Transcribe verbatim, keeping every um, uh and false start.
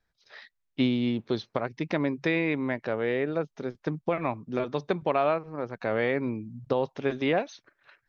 Y pues prácticamente me acabé las tres, tem- bueno, las dos temporadas me las acabé en dos, tres días.